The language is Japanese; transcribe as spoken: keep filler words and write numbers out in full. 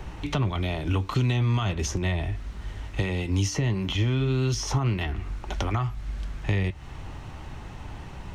行ったのがねろくねんまえですね、えー、にせんじゅうさんねんだったかな、えー